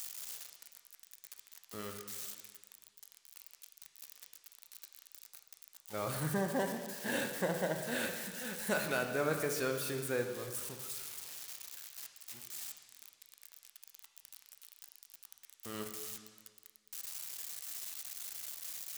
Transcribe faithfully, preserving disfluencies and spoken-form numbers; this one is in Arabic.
مم. اه. احنا عندنا مركز شباب الشيخ زايد برضه. مم.